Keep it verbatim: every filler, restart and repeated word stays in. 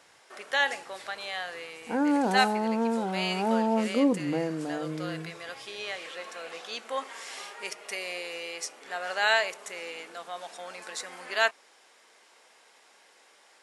hospital en compañía de, ah, del staff y del equipo médico, del gerente, de la doctora de epidemiología y el resto del equipo. Este, la verdad, este, nos vamos con una impresión muy grata.